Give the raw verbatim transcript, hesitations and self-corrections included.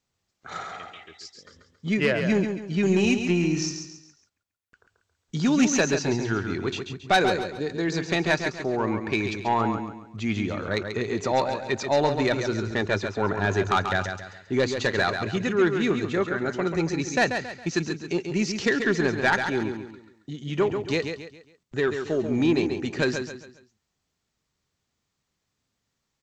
Interesting. You, yeah. you, you need these... Yuli said this in his review, which, by the way, there's a Fantastic Forum page on G G R, right? It's all it's all of the episodes of the Fantastic Forum as a podcast. You guys should check it out. But he did a review of the Joker, and that's one of the things that he said. He said that these characters in a vacuum, you don't get their full meaning, because